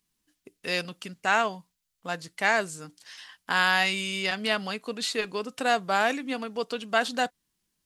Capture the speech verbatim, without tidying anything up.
é, no quintal lá de casa. Aí a minha mãe, quando chegou do trabalho, minha mãe botou debaixo da